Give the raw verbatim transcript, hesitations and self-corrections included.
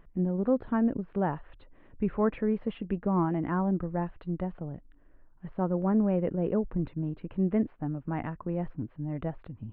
In the little time that was left, before Teresa should be gone and Alan bereft and desolate, I saw the one way that lay open to me to convince them of my acquiescence in their destiny.